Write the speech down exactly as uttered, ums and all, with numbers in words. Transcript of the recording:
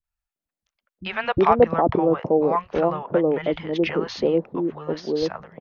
Even the popular, Even the popular poet, poet Longfellow, Longfellow admitted his jealousy of Willis' salary.